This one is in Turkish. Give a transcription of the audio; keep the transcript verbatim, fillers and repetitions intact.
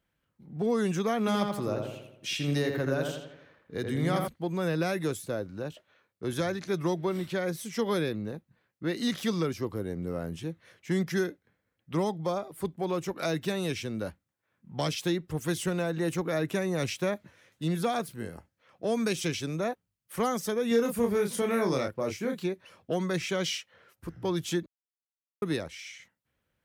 Bu oyuncular ne, ne yaptılar? yaptılar şimdiye kadar? E, dünya futboluna neler gösterdiler? Özellikle Drogba'nın hikayesi çok önemli. Ve ilk yılları çok önemli bence. Çünkü Drogba futbola çok erken yaşında başlayıp profesyonelliğe çok erken yaşta imza atmıyor. on beş yaşında Fransa'da yarı profesyonel olarak başlıyor ki on beş yaş futbol için bir yaş.